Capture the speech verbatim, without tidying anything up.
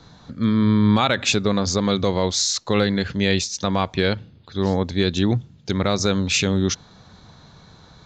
Marek się do nas zameldował z kolejnych miejsc na mapie, którą odwiedził. Tym razem się już